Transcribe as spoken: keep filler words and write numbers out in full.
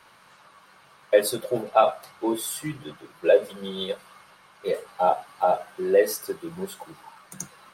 Elle se trouve à au sud de Vladimir et à à l'est de Moscou.